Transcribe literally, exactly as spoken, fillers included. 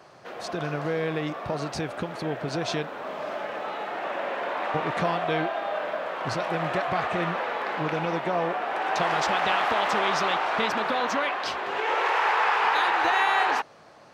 Still in a really positive, comfortable position. What we can't do is let them get back in with another goal. Thomas went down far too easily. Here's McGoldrick.